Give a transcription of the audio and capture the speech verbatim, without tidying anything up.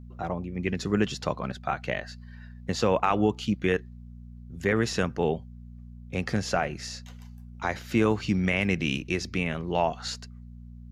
I don't even get into religious talk on this podcast. And so I will keep it very simple and concise. I feel humanity is being lost